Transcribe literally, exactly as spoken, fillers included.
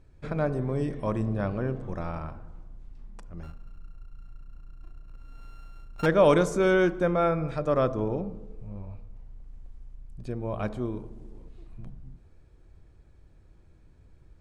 하나님의 어린 양을 보라. 아멘. 제가 어렸을 때만 하더라도 어, 이제 뭐 아주